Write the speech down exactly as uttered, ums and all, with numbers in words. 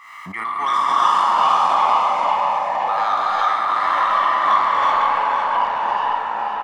Yo no puedo.